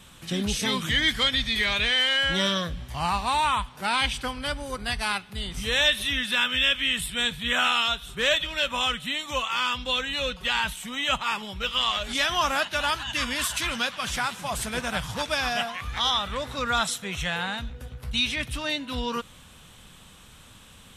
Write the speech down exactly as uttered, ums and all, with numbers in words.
شوخی میکنی دیگاره؟ نه آقا گشتم نبود نگرد نیست. یه زیرزمین بیست متری هست بدون پارکینگ و انباری و دستشویی و حموم بخوای. یه مورد دارم دویست کیلومتر با شهر فاصله داره. خوبه؟ آه روکو راست بشم دیگه تو این دور